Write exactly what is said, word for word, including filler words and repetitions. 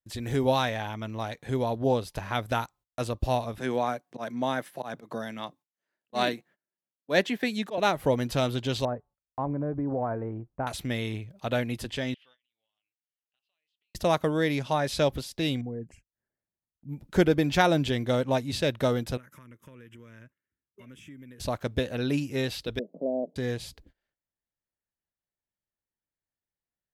in who I am and like who I was to have that as a part of who I like my fiber growing up. Like, mm. where do you think you got that from in terms of just like, I'm gonna be Wiley, that's me, I don't need to change for anyone? It's to like a really high self-esteem, which could have been challenging. Go like you said, go into that kind of college where I'm assuming it's like a bit elitist, a bit classist.